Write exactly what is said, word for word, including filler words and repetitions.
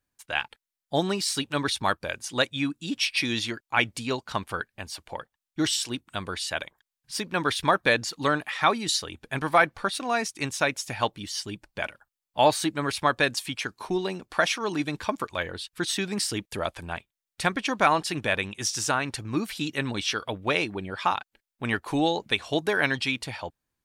that. Only Sleep Number smart beds let you each choose your ideal comfort and support, your Sleep Number setting. Sleep Number smart beds learn how you sleep and provide personalized insights to help you sleep better. All Sleep Number smart beds feature cooling, pressure-relieving comfort layers for soothing sleep throughout the night. Temperature-balancing bedding is designed to move heat and moisture away when you're hot. When you're cool, they hold their energy to help.